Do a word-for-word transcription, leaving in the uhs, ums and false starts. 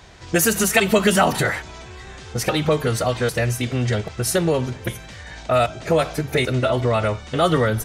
This is the Scallypoca's altar. The Scallypoca's altar stands deep in the jungle, the symbol of the uh, collective faith in the El Dorado. In other words,